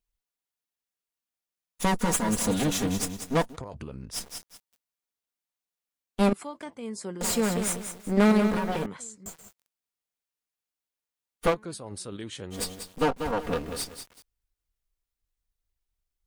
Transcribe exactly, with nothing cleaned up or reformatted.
Focus on solutions, not problems. Enfócate en soluciones, no en problemas. Focus on solutions, not problems.